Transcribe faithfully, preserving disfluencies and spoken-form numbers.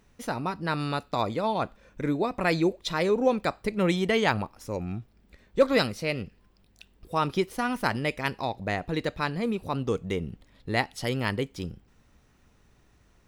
ที่สามารถนำมาต่อยอดหรือว่าประยุกต์ใช้ร่วมกับเทคโนโลยีได้อย่างเหมาะสมยกตัวอย่างเช่นความคิดสร้างสรรค์ในการออกแบบผลิตภัณฑ์ให้มีความโดดเด่นและใช้งานได้จริง